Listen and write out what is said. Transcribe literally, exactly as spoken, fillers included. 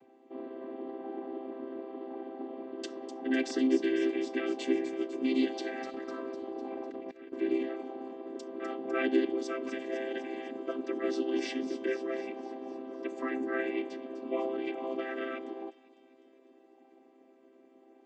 The next thing to do is go to the media tab, video. Um, what I did was I went ahead and bumped the resolution, the bit rate, the frame rate, quality, all that up.